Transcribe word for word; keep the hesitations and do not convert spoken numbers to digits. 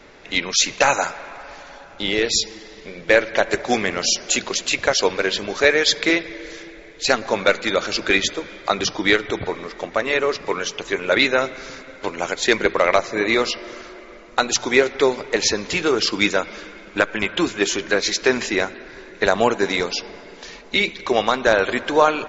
inusitada, y es ver catecúmenos, chicos y chicas, hombres y mujeres, que se han convertido a Jesucristo, han descubierto por unos compañeros, por una situación en la vida, por la, siempre por la gracia de Dios, han descubierto el sentido de su vida, la plenitud de su de la existencia, el amor de Dios. Y como manda el ritual,